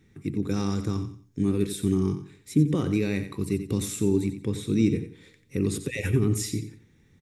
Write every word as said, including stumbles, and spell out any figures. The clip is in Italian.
educata, una persona simpatica, ecco, se posso, se posso dire, e lo spero, anzi.